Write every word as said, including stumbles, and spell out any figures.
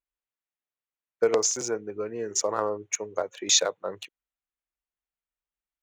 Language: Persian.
به راستی زندگانی انسان هم همین چون قطره‌ای شبنم که